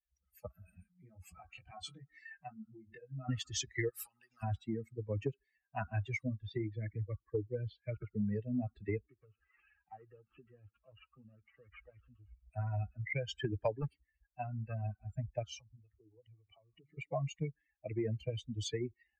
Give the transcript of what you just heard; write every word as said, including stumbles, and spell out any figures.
you know, capacity, and we did manage to secure funding last year for the budget. Uh, I just want to see exactly what progress has been made on that to date, because I did suggest us going out for expressions of uh, interest to the public, and uh, I think that's something that we would have a positive response to. It'll be interesting to see.